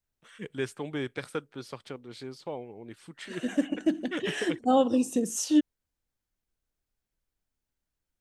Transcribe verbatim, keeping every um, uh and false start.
Laisse tomber, personne peut sortir de chez soi, on, on est foutu. Non, en vrai, c'est sûr.